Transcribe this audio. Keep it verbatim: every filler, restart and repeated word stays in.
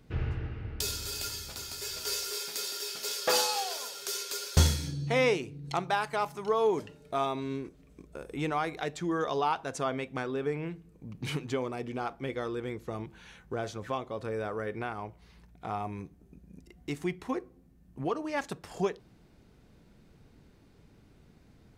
Hey, I'm back off the road. Um, uh, you know, I, I tour a lot. That's how I make my living. Joe and I do not make our living from Rational Funk, I'll tell you that right now. Um, if we put, what do we have to put